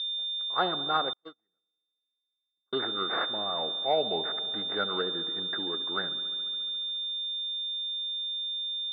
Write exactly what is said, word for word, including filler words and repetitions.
I am not a clergyman. The prisoner's smile almost degenerated into a grin.